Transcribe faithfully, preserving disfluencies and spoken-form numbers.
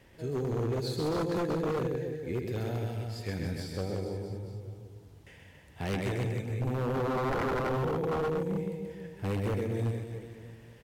ለሶከደ ጌታ ሲያነሳው አይገርምም አይገርምም